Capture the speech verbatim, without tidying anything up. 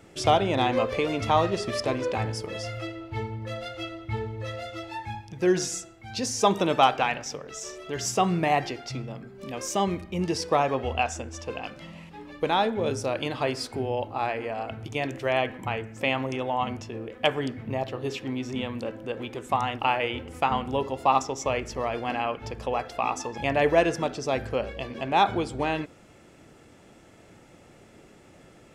Sadi, and I'm a paleontologist who studies dinosaurs. There's just something about dinosaurs. There's some magic to them, you know, some indescribable essence to them. When I was uh, in high school, I uh, began to drag my family along to every natural history museum that, that we could find. I found local fossil sites where I went out to collect fossils, and I read as much as I could. And, and that was when